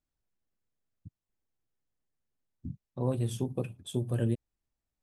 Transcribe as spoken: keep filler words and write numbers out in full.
Oye, súper, súper bien.